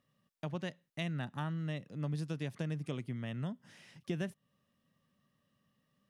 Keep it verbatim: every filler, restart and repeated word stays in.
Οπότε, ένα, αν νομίζετε ότι αυτό είναι δικαιολογημένο. Και δεύτερο,